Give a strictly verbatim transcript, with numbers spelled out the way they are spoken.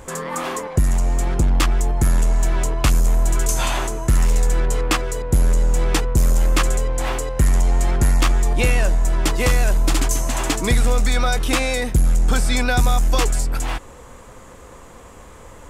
Yeah, yeah. Niggas wanna be my kin. Pussy, you not my folks.